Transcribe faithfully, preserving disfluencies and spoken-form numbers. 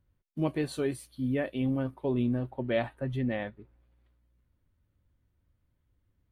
Uma pessoa esquia em uma colina coberta de neve.